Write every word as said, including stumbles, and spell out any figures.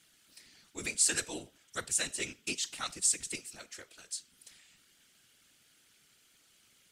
with each syllable representing each counted sixteenth note triplet.